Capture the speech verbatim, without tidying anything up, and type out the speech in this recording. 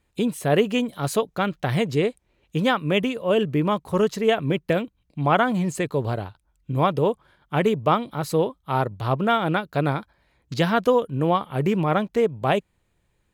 ᱤᱧ ᱥᱟᱹᱨᱤᱜᱮᱧ ᱟᱥᱚᱜ ᱠᱟᱱ ᱛᱟᱦᱮᱸ ᱡᱮ ᱤᱧᱟᱹᱜ ᱢᱮᱰᱤᱼᱳᱭᱮᱞ ᱵᱤᱢᱟᱹ ᱠᱷᱚᱨᱚᱪ ᱨᱮᱭᱟᱜ ᱢᱤᱫᱴᱟᱝ ᱢᱟᱨᱟᱝ ᱦᱤᱸᱥᱮ ᱠᱚᱵᱷᱟᱨᱟ ᱾ ᱱᱚᱶᱟ ᱫᱚ ᱟᱹᱰᱤ ᱵᱟᱝ ᱟᱸᱥᱚᱜ ᱟᱨ ᱵᱷᱟᱵᱱᱟ ᱟᱱᱟᱜ ᱠᱟᱱᱟ ᱡᱟᱦᱟᱸ ᱫᱚ ᱱᱚᱶᱟ ᱟᱹᱰᱤ ᱢᱟᱨᱟᱝ ᱛᱮ ᱵᱟᱭ